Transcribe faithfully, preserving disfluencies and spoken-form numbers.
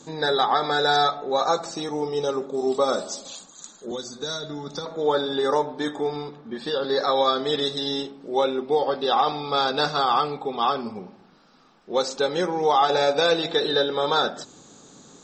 إن العمل وأكثروا من القربات وازدادوا تقوى لربكم بفعل أوامره والبعد عما نهى عنكم عنه واستمروا على ذلك إلى الممات